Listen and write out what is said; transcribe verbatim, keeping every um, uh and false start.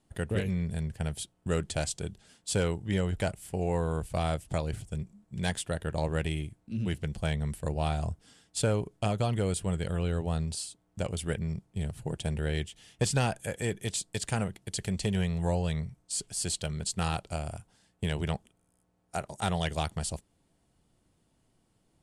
record, right. written and kind of road tested. So, you know, we've got four or five probably for the next record already. Mm-hmm. We've been playing them for a while. So uh, Gone Go is one of the earlier ones that was written, you know, for Tender Age. It's not, it, it's it's kind of, it's a continuing rolling s- system. It's not, uh, you know, we don't, I don't, I don't like lock myself